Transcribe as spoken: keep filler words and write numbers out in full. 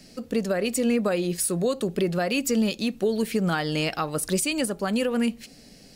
Предварительные бои в субботу, предварительные и полуфинальные, а в воскресенье запланированы